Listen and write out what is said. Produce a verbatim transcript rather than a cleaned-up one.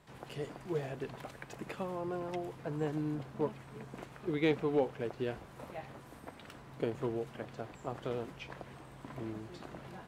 Okay, we're headed back to the car now, and then what? Are we going for a walk later? Yeah. Yeah. Going for a walk later after lunch. And